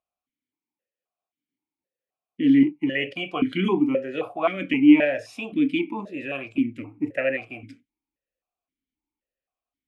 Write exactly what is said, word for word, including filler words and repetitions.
El, el equipo, el club donde yo jugaba tenía cinco equipos y yo era el quinto, estaba en el quinto.